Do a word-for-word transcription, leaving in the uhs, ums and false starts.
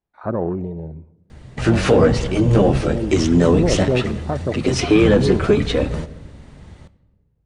잘 어울리는. From Forest in Norfolk is no exception, because here lives a creature